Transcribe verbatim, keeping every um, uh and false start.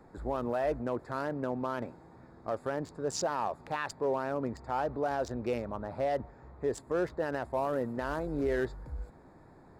There's one leg, no time, no money. Our friends to the south, Casper, Wyoming's Ty Blasingame on the head, his first N F R in nine years.